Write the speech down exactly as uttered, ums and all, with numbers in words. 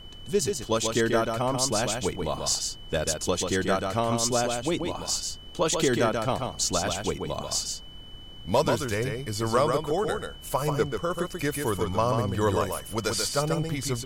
Visit plushcare.com slash weight loss. That's plushcare.com slash weight loss. Plushcare.com slash weight loss. Mother's Day is around the corner. Find the perfect gift for the mom in your life with a stunning piece of